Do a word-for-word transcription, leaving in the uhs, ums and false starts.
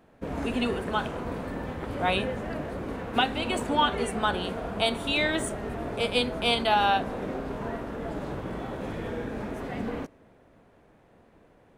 We can do it with money, right? My biggest want is money, and here's, and, and uh,